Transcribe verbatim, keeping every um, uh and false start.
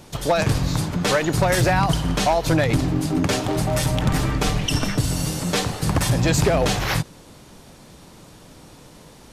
Spread your players out, alternate. And just go.